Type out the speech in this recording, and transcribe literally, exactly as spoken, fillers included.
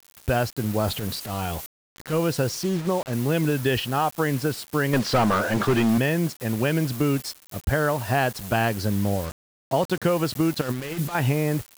best in Western style. Tecovas has seasonal and limited edition offerings this spring and summer, including men's and women's boots, apparel, hats, bags, and more. All Tecovas boots are made by hand